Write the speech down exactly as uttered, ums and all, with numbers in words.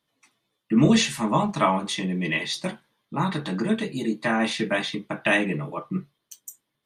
De moasje fan wantrouwen tsjin de minister laat it te grutte irritaasje by syn partijgenoaten.